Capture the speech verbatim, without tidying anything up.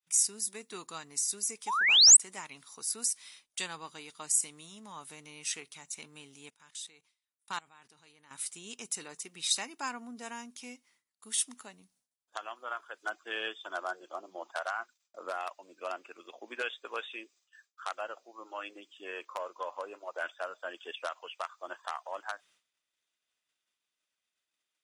سوز به دوگانه سوزه که خب البته در این خصوص جناب آقای قاسمی معاون شرکت ملی پخش فرآورده‌های نفتی اطلاعات بیشتری برامون دارن که گوش میکنیم. سلام دارم خدمت شنوندگان محترم و امیدوارم که روز خوبی داشته باشید. خبر خوب ما اینه که کارگاه‌های ما در سراسر کشور خوشبختانه فعال هست.